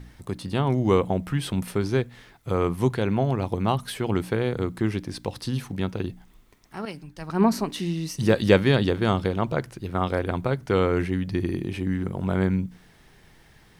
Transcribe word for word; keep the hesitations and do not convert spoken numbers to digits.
quotidien où, euh, en plus, on me faisait euh, vocalement la remarque sur le fait euh, que j'étais sportif ou bien taillé. Ah ouais, donc tu as vraiment senti... Il y, y, avait, y avait un réel impact. Il y avait un réel impact. Euh, j'ai eu des, j'ai eu, on m'a même...